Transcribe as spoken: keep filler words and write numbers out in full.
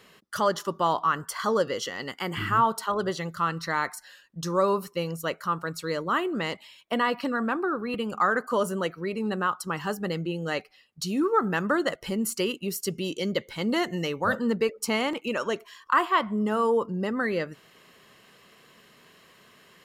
college football on television and mm-hmm. how television contracts drove things like conference realignment. And I can remember reading articles and like reading them out to my husband and being like, do you remember that Penn State used to be independent and they weren't in the Big Ten? You know, like I had no memory of